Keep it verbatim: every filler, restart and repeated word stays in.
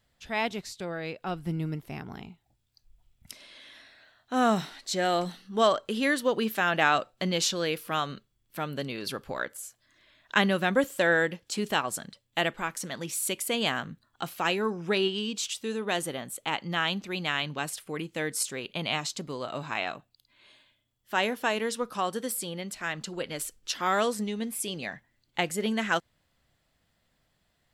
tragic story of the Newman family. Oh, Jill. Well, here's what we found out initially from, from the news reports. On November third, two thousand, at approximately six a.m., a fire raged through the residence at nine thirty-nine West forty-third Street in Ashtabula, Ohio. Firefighters were called to the scene in time to witness Charles Newman Senior exiting the house